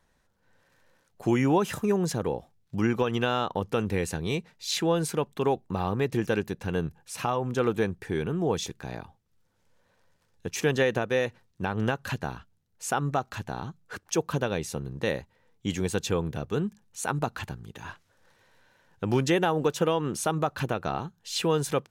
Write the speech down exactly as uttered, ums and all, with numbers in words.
고유어 형용사로 물건이나 어떤 대상이 시원스럽도록 마음에 들다를 뜻하는 사음절로 된 표현은 무엇일까요? 출연자의 답에 낙낙하다, 쌈박하다, 흡족하다가 있었는데 이 중에서 정답은 쌈박하다입니다. 문제에 나온 것처럼 쌈박하다가 시원스럽게